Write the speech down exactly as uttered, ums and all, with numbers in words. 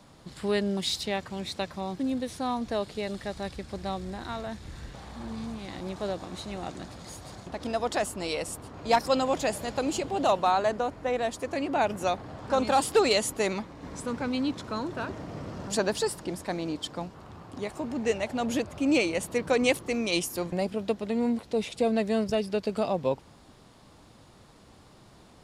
płynność jakąś taką. Niby są te okienka takie podobne, ale nie, nie podoba mi się, nieładne to jest. Taki nowoczesny jest. Jako nowoczesny to mi się podoba, ale do tej reszty to nie bardzo. Kontrastuje z tym. Z tą kamieniczką, tak? Przede wszystkim z kamieniczką. Jako budynek no brzydki nie jest, tylko nie w tym miejscu. Najprawdopodobniej ktoś chciał nawiązać do tego obok.